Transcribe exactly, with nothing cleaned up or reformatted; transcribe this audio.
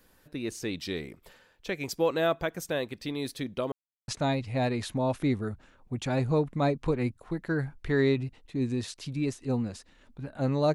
the S C G. Checking sport now, Pakistan continues to dominate. Last night had a small fever, which I hoped might put a quicker period to this tedious illness, but unlucky.